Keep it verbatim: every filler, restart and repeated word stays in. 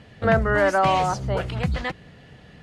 Remember it all, I think.